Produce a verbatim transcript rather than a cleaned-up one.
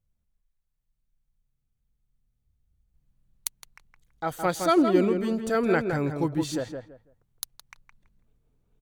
Afasa mmienu bi ntam na kanko bi hyɛ.